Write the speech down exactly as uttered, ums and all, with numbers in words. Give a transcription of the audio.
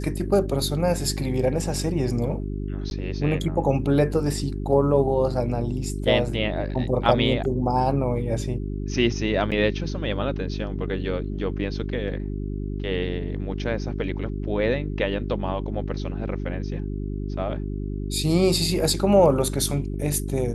¿qué tipo de personas escribirán esas series, no? No, sí, Un sí, equipo no. completo de psicólogos, analistas, Enti- de A mí, comportamiento humano y así. sí, sí, a mí de hecho eso me llama la atención, porque yo, yo pienso que, que muchas de esas películas pueden que hayan tomado como personas de referencia, ¿sabes? Sí, sí, sí, así como los que son, este,